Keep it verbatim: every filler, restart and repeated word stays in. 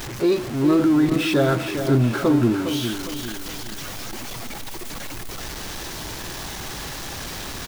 eight rotary shaft encoders.